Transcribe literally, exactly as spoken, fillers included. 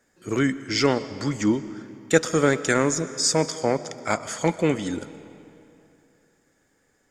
Rue Jean Bouillot, quatre-vingt-quinze, cent trente à Franconville